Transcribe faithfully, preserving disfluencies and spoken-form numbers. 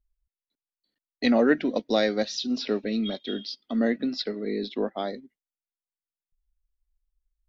In order to apply Western surveying methods, American surveyors were hired.